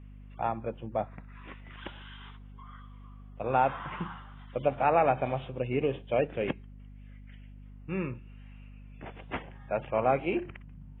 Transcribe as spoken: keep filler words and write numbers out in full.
Kampret sumpah. Telat. Tetap kalah lah sama superhero coy coy. Hmm. Kita scroll lagi.